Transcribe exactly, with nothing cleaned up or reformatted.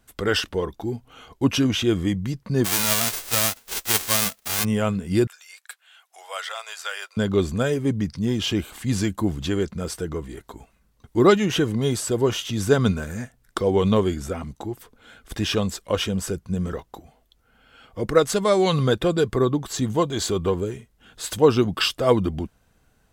W Preszporku uczył się wybitny wynalazca Stefan Anian Jedlik, uważany za jednego z najwybitniejszych fizyków dziewiętnastego wieku. Urodził się w miejscowości Zemne, koło Nowych Zamków, w tysiąc osiemsetnym roku. Opracował on metodę produkcji wody sodowej, stworzył kształt butelki,